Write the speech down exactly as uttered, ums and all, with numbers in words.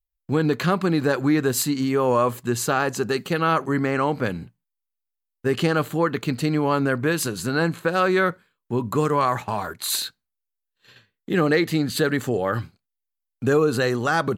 when the company that we are the C E O of decides that they cannot remain open. They can't afford to continue on their business. And then failure will go to our hearts. You know, in eighteen seventy-four, there was a laboratory